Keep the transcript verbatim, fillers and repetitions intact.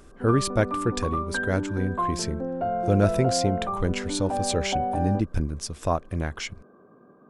Her respect for Teddy was gradually increasing, though nothing seemed to quench her self-assertion and independence of thought and action.